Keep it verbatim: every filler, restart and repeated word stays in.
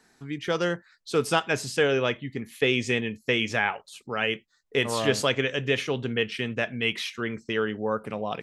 of each other. So it's not necessarily like you can phase in and phase out, right? It's right. just like an additional dimension that makes string theory work in a lot of